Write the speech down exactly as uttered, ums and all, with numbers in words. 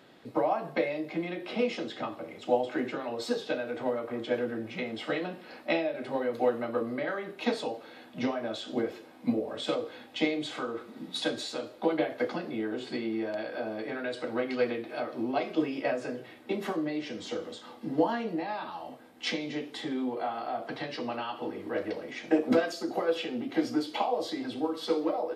Broadband communications companies. Wall Street Journal assistant editorial page editor James Freeman and editorial board member Mary Kissel join us with more. So, James, for since uh, going back to the Clinton years, the uh, uh, Internet's been regulated uh, lightly as an information service. Why now change it to uh, a potential monopoly regulation? That's the question, because this policy has worked so well.